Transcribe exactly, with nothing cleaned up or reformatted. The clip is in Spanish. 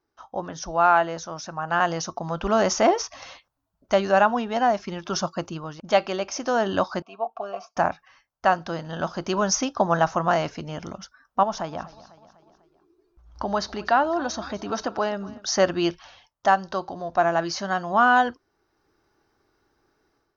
o mensuales o semanales o como tú lo desees, te ayudará muy bien a definir tus objetivos, ya que el éxito del objetivo puede estar tanto en el objetivo en sí como en la forma de definirlos. Vamos allá. Como he explicado, los objetivos te pueden servir tanto como para la visión anual,